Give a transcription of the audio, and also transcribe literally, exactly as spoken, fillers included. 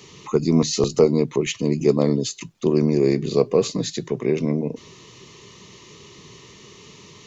Необходимость создания прочной региональной структуры мира и безопасности по-прежнему